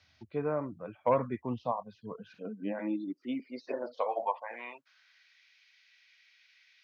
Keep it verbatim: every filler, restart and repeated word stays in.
وكده الحوار بيكون صعب سو س يعني في في سِنّة صعوبة فاهمني؟